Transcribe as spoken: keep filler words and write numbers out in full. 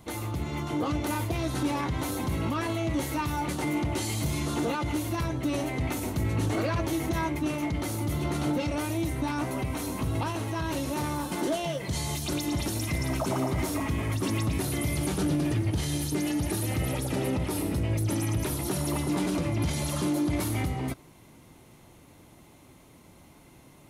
Contra bestia, mal educado, traficante, traficante, terrorista, falsedad. Yeah.